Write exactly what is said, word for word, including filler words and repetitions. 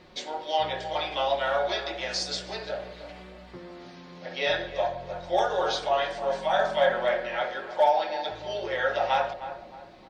We're blowing a twenty mile an hour wind against this window. Again, the, the corridor is fine for a firefighter right now. You're crawling in the cool air, the hot